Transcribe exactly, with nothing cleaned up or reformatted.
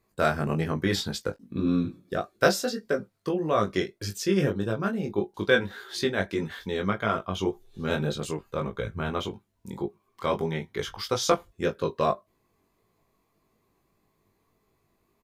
Tämähän on ihan bisnestä. Mm. Ja tässä sitten tullaankin sit siihen, mitä mä niinku, kuten sinäkin, niin en mäkään asu, mä en edes asu, tai okei, okay, mä en asu niinku kaupungin keskustassa. Ja tota,